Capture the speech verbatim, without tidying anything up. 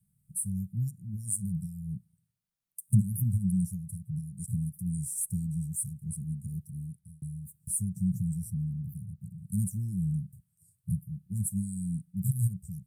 So, like, what was it about? And oftentimes in the show I talk about these kind of three stages or cycles that we go through of searching, transitioning, and developing. And it's really a loop. Like, once we, we kind of hit a plateau